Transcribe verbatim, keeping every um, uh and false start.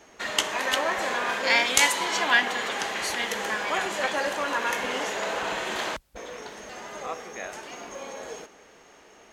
Uh, yes, she wants to persuade the family. What is your telephone number, please?